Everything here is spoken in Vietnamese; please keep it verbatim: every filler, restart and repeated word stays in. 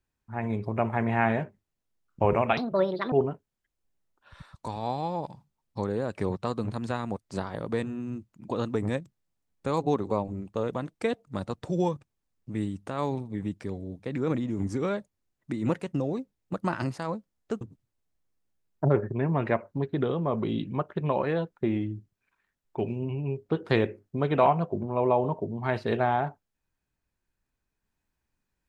hai nghìn không trăm hai mươi hai á, hồi đó đánh vui lắm luôn á. Có, hồi đấy là kiểu tao từng tham gia một giải ở bên quận Tân Bình ấy. Tao có vô được vòng tới bán kết mà tao thua. Vì tao vì vì kiểu cái đứa mà đi đường giữa ấy bị mất kết nối, mất mạng hay sao ấy. Tức Ừ, nếu mà gặp mấy cái đứa mà bị mất kết nối á, thì cũng tức thiệt. Mấy cái đó nó cũng lâu lâu nó cũng hay xảy ra á.